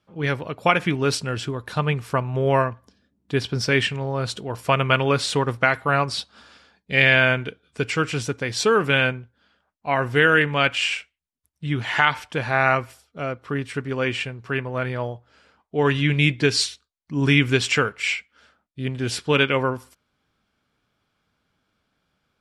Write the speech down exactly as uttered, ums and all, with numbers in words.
we have uh, quite a few listeners who are coming from more dispensationalist or fundamentalist sort of backgrounds, and the churches that they serve in are very much, you have to have uh, pre-tribulation, premillennial, or you need to s- leave this church. You need to split it over